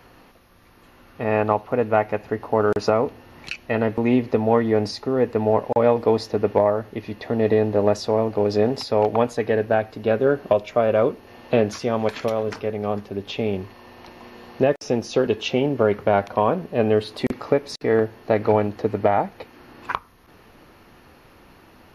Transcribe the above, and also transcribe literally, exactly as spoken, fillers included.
and I'll put it back at three quarters out. And I believe the more you unscrew it, the more oil goes to the bar. If you turn it in, the less oil goes in. So once I get it back together, I'll try it out and see how much oil is getting onto the chain. Next, insert a chain brake back on, and there's two clips here that go into the back.